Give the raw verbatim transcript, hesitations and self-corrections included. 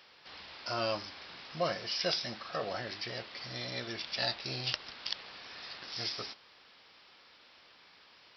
Um, boy, it's just incredible. Here's J F K, there's Jackie, here's the